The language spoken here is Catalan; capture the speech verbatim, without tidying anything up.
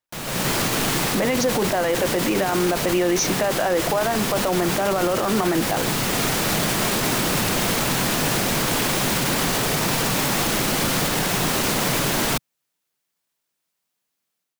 Ben executada i repetida amb la periodicitat adequada en pot augmentar el valor ornamental.